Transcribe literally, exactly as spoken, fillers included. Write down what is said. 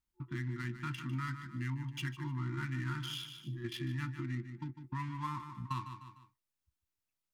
zuten gaitasunak neurtzeko berariaz diseinaturiko proba da.